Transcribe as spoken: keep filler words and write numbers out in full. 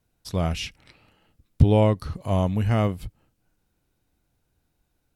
slash blog. Um, we have